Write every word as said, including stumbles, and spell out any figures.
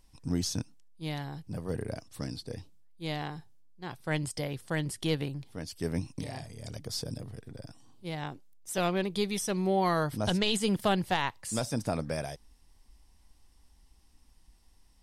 recent. Yeah. Never heard of that. Friends Day. Yeah. Not Friends Day, Friendsgiving. Friendsgiving. Yeah, yeah. Like I said, never heard of that. Yeah. So I'm going to give you some more that's, amazing fun facts. That's not a bad idea.